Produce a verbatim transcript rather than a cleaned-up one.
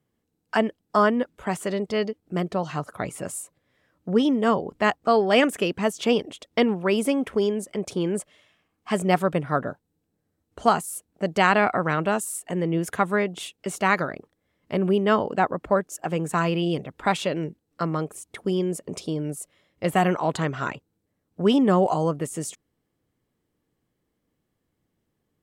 an unprecedented mental health crisis. We know that the landscape has changed, and raising tweens and teens has never been harder. Plus, the data around us and the news coverage is staggering, and we know that reports of anxiety and depression amongst tweens and teens is at an all-time high. We know all of this is true.